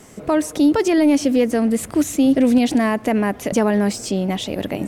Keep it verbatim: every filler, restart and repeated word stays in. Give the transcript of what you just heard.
Polski, podzielenia się wiedzą, dyskusji również na temat działalności naszej organizacji.